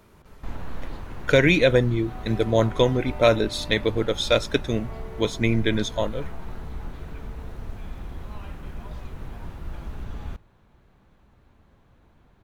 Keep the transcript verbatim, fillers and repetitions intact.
Currie Avenue in the Montgomery Palace neighborhood of Saskatoon was named in his honor.